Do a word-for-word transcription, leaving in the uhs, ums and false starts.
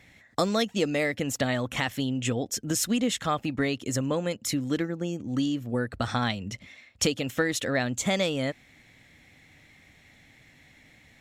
Unlike the American-style caffeine jolt, the Swedish coffee break is a moment to literally leave work behind. Taken first around ten a.m.,